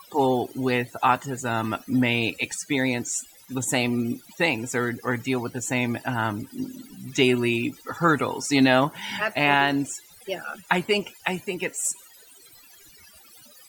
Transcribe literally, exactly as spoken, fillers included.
people with autism may experience the same things or, or deal with the same um, daily hurdles, you know? Absolutely. And yeah, I think, I think it's,